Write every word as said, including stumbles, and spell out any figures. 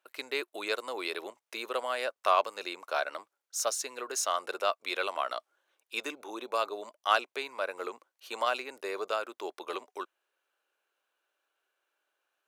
പാർക്കിന്റെ ഉയർന്ന ഉയരവും തീവ്രമായ താപനിലയും കാരണം സസ്യങ്ങളുടെ സാന്ദ്രത വിരളമാണ്. ഇതിൽ ഭൂരിഭാഗവും ആൽപൈൻ മരങ്ങളും ഹിമാലയൻ ദേവദാരു തോപ്പുകളും ഉൾപ്പെടുന്നു.